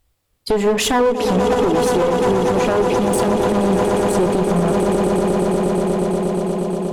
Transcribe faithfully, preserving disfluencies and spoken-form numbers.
就是稍微平处一些，就是说稍微偏乡村一些地方的。